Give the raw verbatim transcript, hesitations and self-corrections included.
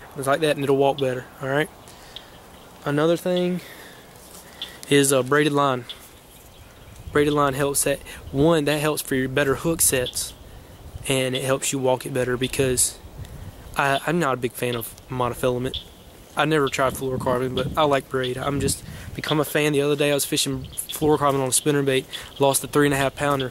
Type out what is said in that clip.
It's like that and it'll walk better. Alright. Another thing is uh, braided line. Braided line helps that. One, that helps for your better hook sets. And it helps you walk it better because I, I'm not a big fan of monofilament. I never tried fluorocarbon, but I like braid. I'm just become a fan. The other day I was fishing fluorocarbon on a spinnerbait, lost a three and a half pounder.